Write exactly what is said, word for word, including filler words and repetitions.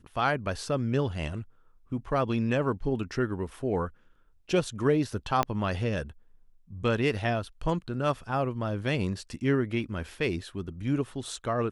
fired by some mill hand, who probably never pulled a trigger before, just grazed the top of my head, but it has pumped enough out of my veins to irrigate my face with a beautiful scarlet